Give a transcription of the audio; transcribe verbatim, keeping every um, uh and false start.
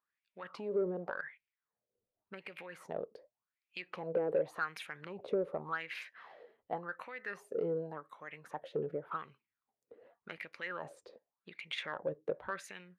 What do you remember? Make a voice note. You can gather sounds from nature, from life, and record this in the recording section of your phone. Make a playlist. You can share it with the person